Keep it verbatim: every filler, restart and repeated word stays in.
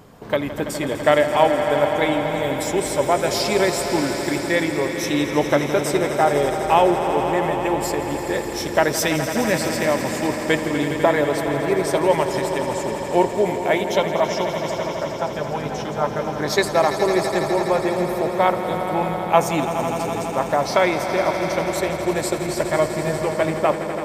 Localitățile care au de la trei mii în sus, să vadă și restul criteriilor și localitățile care au probleme deosebite și care se impune să se ia măsuri pentru limitarea răspândirii, să luăm aceste măsuri. Oricum, aici în Brașov este localitatea Morițiu, dacă nu greșesc, dar acolo este vorba de un focar într-un azil, am înțeles. Dacă așa este, atunci nu se impune să vii să carantinezi localitatea.